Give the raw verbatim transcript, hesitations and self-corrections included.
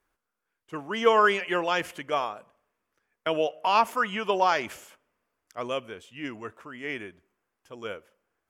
to reorient your life to God, and will offer you the life. I love this. You were created to live.